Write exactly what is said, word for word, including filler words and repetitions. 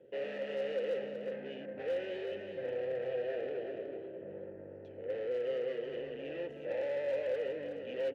Tell you find your